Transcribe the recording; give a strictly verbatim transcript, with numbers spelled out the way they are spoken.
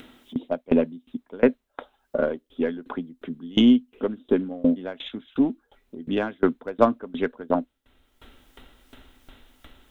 qui s'appelle La Bicyclette, euh, qui a le prix du public. Comme c'est mon village chouchou, eh bien, je le présente comme j'ai présenté